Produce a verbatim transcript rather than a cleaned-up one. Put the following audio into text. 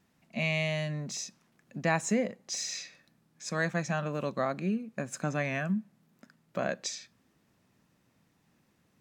And that's it. Sorry if I sound a little groggy. That's because I am. But